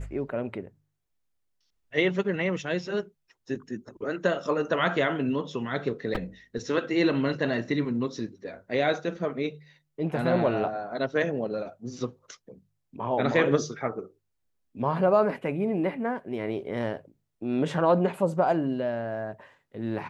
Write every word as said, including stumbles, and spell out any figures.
ايه وكلام كده. هي الفكره ان هي مش عايزه ت- ت- تبقى انت خلاص انت معاك يا عم النوتس ومعاك الكلام، استفدت ايه لما انت نقلت لي من النوتس بتاع؟ هي عايز تفهم ايه؟ انت فاهم ولا لا؟ انا انا فاهم ولا لا بالظبط. ما هو انا ما خايف هو بس الحركه دي. ما احنا بقى محتاجين ان احنا يعني آه، مش هنقعد نحفظ بقى ال-